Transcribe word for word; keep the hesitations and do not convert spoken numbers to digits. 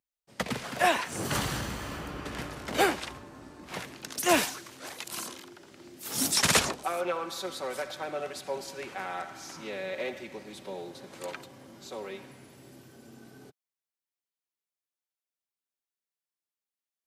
Oh, no, I'm so sorry. That chime only responds to the axe. Yeah, and people whose balls have dropped. Sorry.